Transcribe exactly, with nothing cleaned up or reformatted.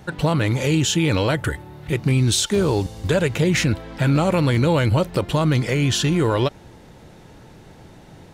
Plumbing, A C, and electric. It means skill, dedication, and not only knowing what the plumbing, A C, or electric